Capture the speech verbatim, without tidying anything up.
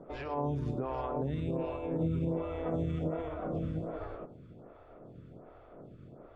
جاودانه